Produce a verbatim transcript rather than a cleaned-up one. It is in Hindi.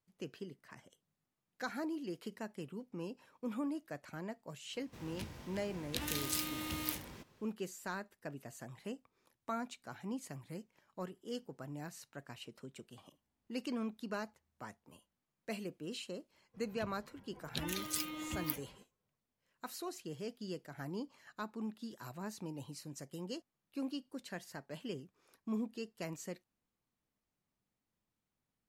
ते भी लिखा है। कहानी लेखिका के रूप में उन्होंने कथानक और शिल्प में नए नए प्रयोग किए। उनके सात कविता संग्रह, पांच कहानी संग्रह और एक उपन्यास प्रकाशित हो चुके हैं, लेकिन उनकी बात बाद में। पहले पेश है दिव्या माथुर की कहानी संदेह। अफसोस ये है कि ये कहानी आप उनकी आवाज में नहीं सुन सकेंगे, क्योंकि कुछ अर्सा पहले मुंह के कैंसर